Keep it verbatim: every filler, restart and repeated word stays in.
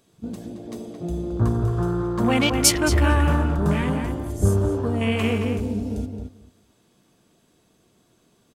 When it took our breaths away.